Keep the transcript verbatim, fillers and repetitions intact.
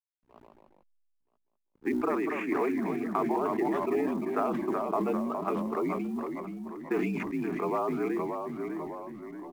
Vypravivši hojný a bohatě vyzbrojený zástup amen a zbrojných, kteří špíny provázeli,